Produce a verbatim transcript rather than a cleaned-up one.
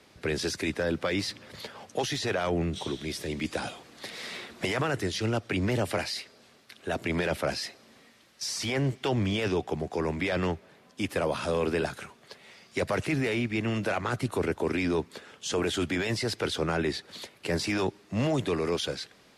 prensa escrita del país, o si será un columnista invitado. Me llama la atención la primera frase, la primera frase. Siento miedo como colombiano y trabajador del agro. Y a partir de ahí viene un dramático recorrido sobre sus vivencias personales que han sido muy dolorosas